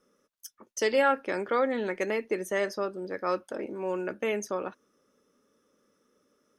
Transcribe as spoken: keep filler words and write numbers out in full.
Tseliaakia on krooniline geneetilise eelsoodumusega autoimmuunne peensoolehaige.